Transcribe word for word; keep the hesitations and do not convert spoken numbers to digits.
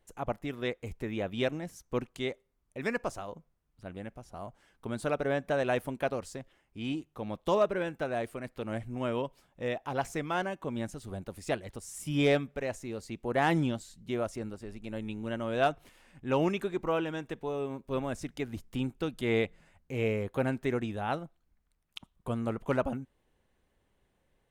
a partir de este día viernes, porque el viernes pasado, o sea, el viernes pasado, comenzó la preventa del iPhone catorce y como toda preventa de iPhone, esto no es nuevo, eh, a la semana comienza su venta oficial. Esto siempre ha sido así, por años lleva haciéndose, así que no hay ninguna novedad. Lo único que probablemente puedo, podemos decir que es distinto, que eh, con anterioridad, cuando, con la pandemia,